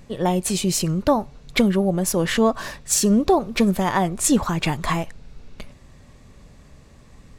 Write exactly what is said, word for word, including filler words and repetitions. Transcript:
来继续行动。正如我们所说，行动正在按计划展开。